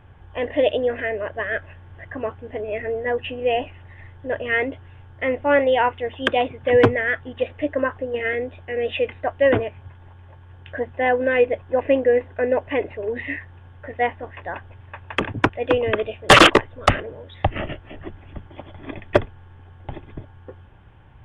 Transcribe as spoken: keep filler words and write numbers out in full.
and put it in your hand like that. Come up and put it in your hand, and they'll chew this, not your hand. And finally, after a few days of doing that, you just pick them up in your hand, and they should stop doing it, because they'll know that your fingers are not pencils, because they're softer. They do know the difference. They're quite smart animals.